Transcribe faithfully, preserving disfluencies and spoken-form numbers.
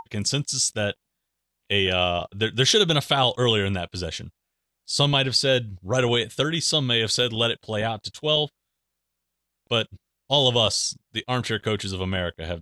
consensus that a uh, there, there should have been a foul earlier in that possession. Some might have said right away at thirty. Some may have said let it play out to twelve. But all of us, the armchair coaches of America, have